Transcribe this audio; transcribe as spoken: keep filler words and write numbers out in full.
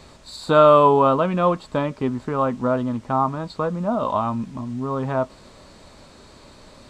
So uh, let me know what you think. If you feel like writing any comments, let me know. I'm, I'm really happy.